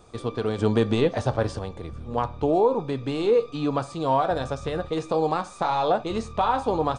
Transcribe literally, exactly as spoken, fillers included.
solteirões e um bebê. Essa aparição é incrível. Um ator, o bebê e uma senhora nessa cena, eles estão numa sala, eles passam numa